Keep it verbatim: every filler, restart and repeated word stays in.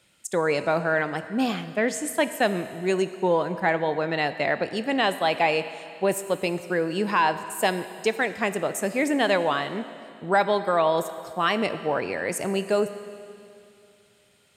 story about her, and I'm like, man, there's just like some really cool, incredible women out there. But even as like I was flipping through, you have some different kinds of books. So here's another one, Rebel Girls, Climate Warriors. And we go